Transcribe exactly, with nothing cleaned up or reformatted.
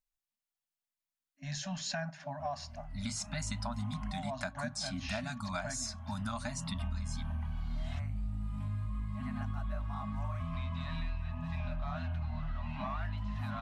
L'espèce est endémique de l'État côtier d'Alagoas, au nord-est du Brésil.